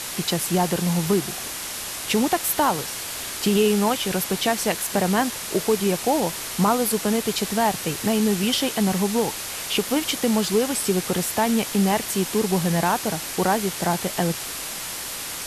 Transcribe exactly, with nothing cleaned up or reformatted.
під час ядерного вибуху. Чому так сталося? Тієї ночі розпочався експеримент, у ході якого мали зупинити четвертий, найновіший енергоблок, щоб вивчити можливості використання інерції турбогенератора у разі втрати електричності.